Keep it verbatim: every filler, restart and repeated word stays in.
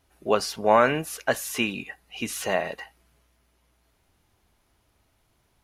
"Was once a sea," he said.